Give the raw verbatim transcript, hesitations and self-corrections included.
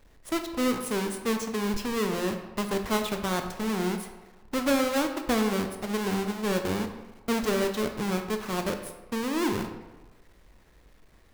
Such glimpses into the interior of the petroglyph tombs reveal a like abundance of the mode of living and diligent and active habits in the